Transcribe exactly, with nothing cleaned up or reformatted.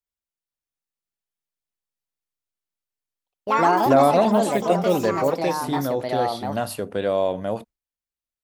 La verdad La no sé verdad no tanto el soy deporte tanto del deporte, sí me gimnasio, gusta ir al pero gimnasio, pero me gusta